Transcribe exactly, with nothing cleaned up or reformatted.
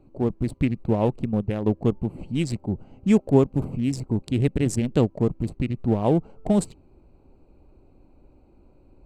corpo espiritual que modela o corpo físico e o corpo físico que representa o corpo espiritual, constitui